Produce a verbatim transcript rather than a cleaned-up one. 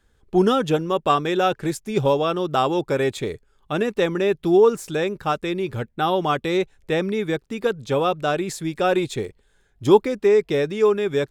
પુનઃજન્મ પામેલા ખ્રિસ્તી હોવાનો દાવો કરે છે અને તેમણે તુઓલ સ્લેંગ ખાતેની ઘટનાઓ માટે તેમની વ્યક્તિગત જવાબદારી સ્વીકારી છે, જો કે તે કેદીઓને વ્યક્તિગત